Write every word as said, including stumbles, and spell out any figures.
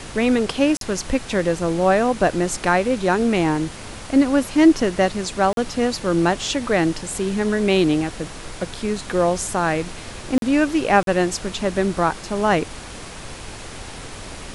Raymond Case was pictured as a loyal but misguided young man, and it was hinted that his relatives were much chagrined to see him remaining at the accused girl's side in view of the evidence which had been brought to light.